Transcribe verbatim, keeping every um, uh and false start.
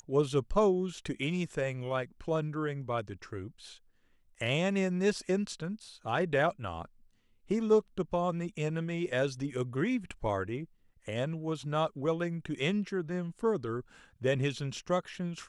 was opposed to anything like plundering by the troops, and in this instance, I doubt not, he looked upon the enemy as the aggrieved party, and was not willing to injure them further than his instructions